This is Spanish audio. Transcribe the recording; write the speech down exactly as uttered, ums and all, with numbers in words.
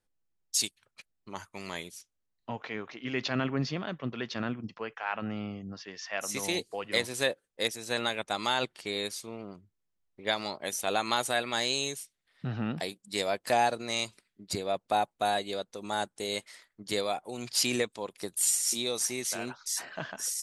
Sí, más con maíz. Ok, ok. ¿Y le echan algo encima? De pronto le echan algún tipo de carne, no sé, Sí, cerdo, sí, pollo. ese es el, ese es el nacatamal, que es un, digamos, está la masa del maíz, Ujú. ahí lleva carne, lleva papa, lleva tomate, lleva un chile, porque sí o sí, si Claro. un,